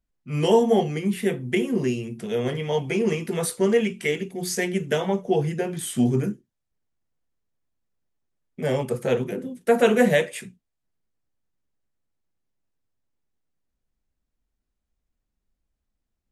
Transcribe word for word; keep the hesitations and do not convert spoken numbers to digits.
Normalmente é bem lento, é um animal bem lento, mas quando ele quer, ele consegue dar uma corrida absurda. Não, tartaruga, tartaruga é réptil.